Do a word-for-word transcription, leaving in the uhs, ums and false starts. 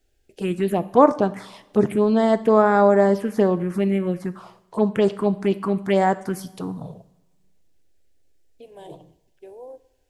que ellos aportan, porque una de toda hora eso se volvió fue negocio, compré, compré, compré datos y todo. Imagínate, yo